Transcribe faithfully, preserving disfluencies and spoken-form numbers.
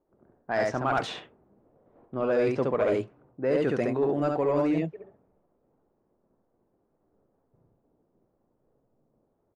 a esa marcha. No la he visto por ahí. De hecho, tengo una colonia